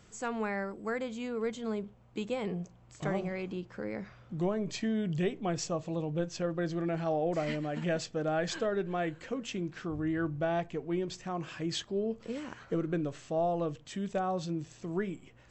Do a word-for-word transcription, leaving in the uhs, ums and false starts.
somewhere. Where did you originally begin starting um, your A D career? Going to date myself a little bit, so everybody's going to know how old I am, I guess. But I started my coaching career back at Williamstown High School. Yeah. It would have been the fall of two thousand three.